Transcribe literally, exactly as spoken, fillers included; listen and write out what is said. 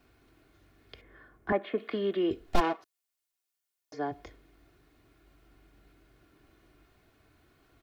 а четыре назад.